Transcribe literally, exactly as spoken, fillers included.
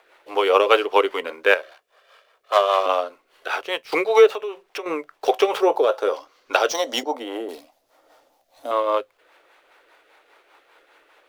뭐 여러 가지로 벌이고 있는데 아, 나중에 중국에서도 좀 걱정스러울 것 같아요. 나중에 미국이 어,